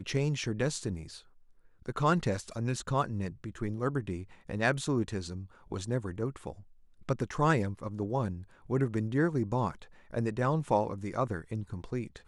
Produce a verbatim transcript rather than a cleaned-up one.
change her destinies. The contest on this continent between liberty and absolutism was never doubtful, but the triumph of the one would have been dearly bought and the downfall of the other incomplete.